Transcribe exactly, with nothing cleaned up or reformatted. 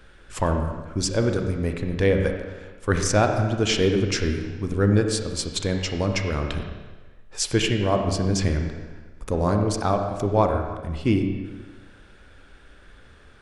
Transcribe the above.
Farmer, who was evidently making a day of it, for he sat under the shade of a tree with remnants of a substantial lunch around him. His fishing rod was in his hand, but the line was out of the water, and he,